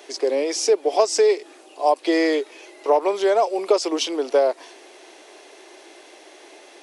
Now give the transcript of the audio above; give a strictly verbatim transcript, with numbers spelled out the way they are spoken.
करें, इससे बहुत से आपके प्रॉब्लम्स जो है ना उनका सलूशन मिलता है।